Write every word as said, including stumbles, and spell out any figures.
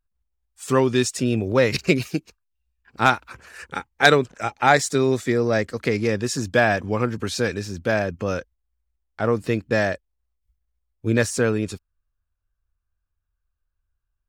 throw this team away. I, I I don't, I still feel like, okay, yeah, this is bad. one hundred percent this is bad, but I don't think that we necessarily need to